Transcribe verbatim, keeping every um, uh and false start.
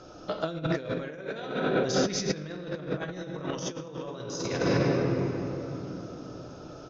en què aparega explícitament la campanya de promoció del valencià.